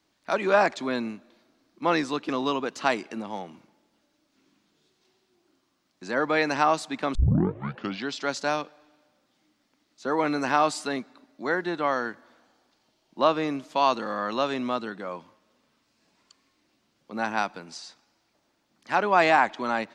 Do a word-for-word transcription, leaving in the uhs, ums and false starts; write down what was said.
How do you act when money's looking a little bit tight in the home? Does everybody in the house become because you're stressed out? Does everyone in the house think, where did our loving father or our loving mother go when that happens? How do I act when I